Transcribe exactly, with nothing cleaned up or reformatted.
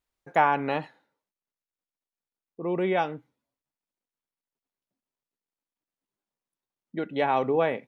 การนะ รู้หรือยัง? หยุดยาวด้วย